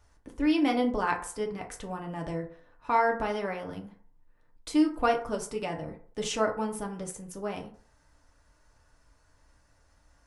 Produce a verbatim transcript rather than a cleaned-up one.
The three men in black stood next to one another, hard by the railing. Two quite close together, the short one some distance away.